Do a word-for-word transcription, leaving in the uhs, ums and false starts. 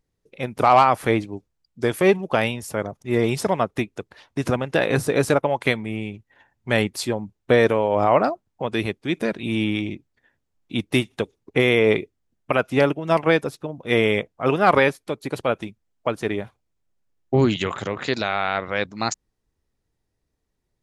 entraba a Facebook, de Facebook a Instagram y de Instagram a TikTok. Literalmente ese, ese era como que mi, mi adicción. Pero ahora, como te dije, Twitter y, y TikTok. Eh, para ti, ¿alguna red, así como, eh, alguna red tóxicas para ti? ¿Cuál sería? Uy, yo creo que la red más